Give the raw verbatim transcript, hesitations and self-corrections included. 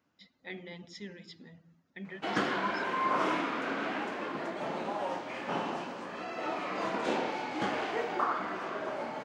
and Nancy Richman. Under the stars.